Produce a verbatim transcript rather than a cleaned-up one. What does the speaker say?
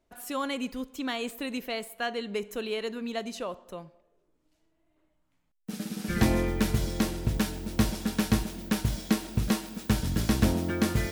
Azione di tutti i maestri di festa del Bettoliere duemiladiciotto.